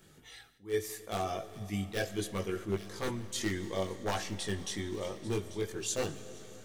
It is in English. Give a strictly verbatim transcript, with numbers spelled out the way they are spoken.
with uh, the death of his mother, who had come to uh, Washington to uh, live with her son.